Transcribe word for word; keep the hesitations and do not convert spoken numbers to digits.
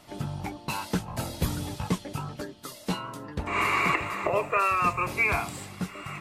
Oka, prosiga.